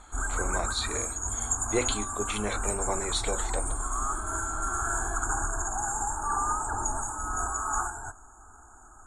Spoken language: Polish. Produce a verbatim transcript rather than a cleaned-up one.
informacje. W jakich godzinach planowany jest lot w tamtym?